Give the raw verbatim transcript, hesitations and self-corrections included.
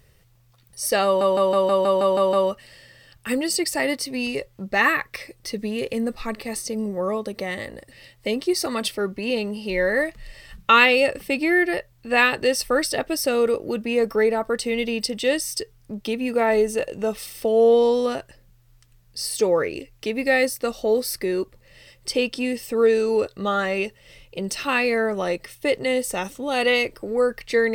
So I'm just excited to be back, to be in the podcasting world again. Thank you so much for being here. I figured that this first episode would be a great opportunity to just give you guys the full story, give you guys the whole scoop, take you through my entire like fitness, athletic, work journey,